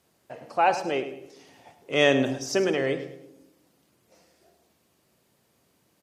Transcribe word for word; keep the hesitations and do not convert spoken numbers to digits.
A classmate in seminary